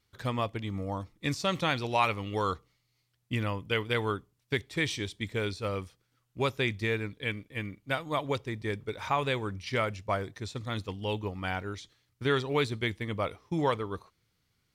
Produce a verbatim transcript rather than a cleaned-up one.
come up anymore. And sometimes a lot of them were, you know, they, they were fictitious because of what they did and, and, and not, not what they did, but how they were judged by it, because sometimes the logo matters. There was always a big thing about who are the recruits.